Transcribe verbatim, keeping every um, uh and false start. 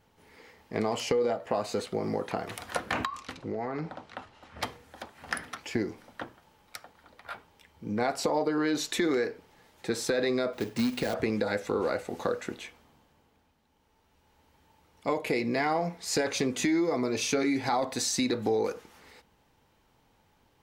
And I'll show that process one more time. One, two. And that's all there is to it to setting up the decapping die for a rifle cartridge. Okay, now section two, I'm going to show you how to seat a bullet.